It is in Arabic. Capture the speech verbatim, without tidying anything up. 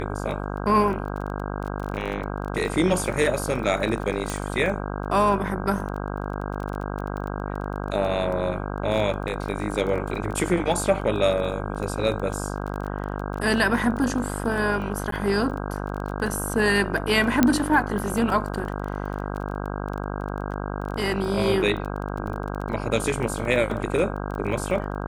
كده صح؟ اه. مم. في مسرحية أصلا لعائلة ونيش شفتيها؟ اه بحبها. آه آه كانت لذيذة برضه. أنت بتشوفي مسرح ولا مسلسلات بس؟ آه، لا بحب اشوف آه، مسرحيات. بس آه، ب- يعني بحب اشوفها على التلفزيون اكتر آه يعني. زي ما حضرتيش مسرحية قبل كده في المسرح؟